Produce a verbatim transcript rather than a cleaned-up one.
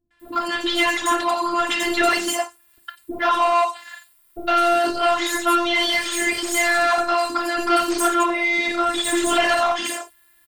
我的面看我我成就一些，然后呃老师方面也是一些呃可能跟侧重于呃学出来的老师，